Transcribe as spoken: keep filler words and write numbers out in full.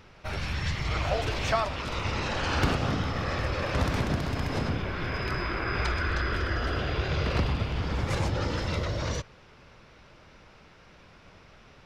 Holding Charlie.